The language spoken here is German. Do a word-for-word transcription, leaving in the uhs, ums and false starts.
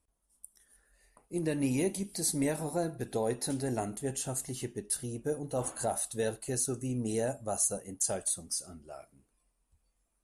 In der Nähe gibt es mehrere bedeutende landwirtschaftliche Betriebe und auch Kraftwerke sowie Meerwasserentsalzungsanlagen.